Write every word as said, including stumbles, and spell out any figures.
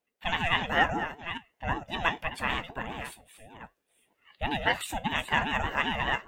Telah diman percaya pada Yesus. Dan Yesus adalah